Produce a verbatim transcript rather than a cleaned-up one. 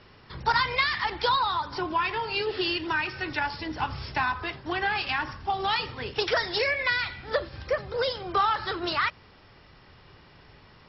But I'm not a dog. So why don't you heed my suggestions of stop it when I ask politely? Because you're not the complete boss of me. I